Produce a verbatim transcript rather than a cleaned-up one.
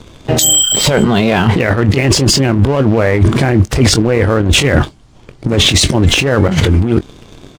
Certainly, yeah. Yeah, her dancing scene on Broadway kind of takes away her in the chair. Unless she spun the chair around and really